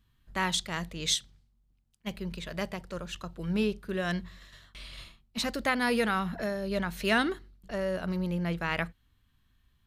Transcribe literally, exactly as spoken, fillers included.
táskát is, nekünk is a detektoros kapu még külön, és hát utána jön a, jön a film, ami mindig nagy várakozás.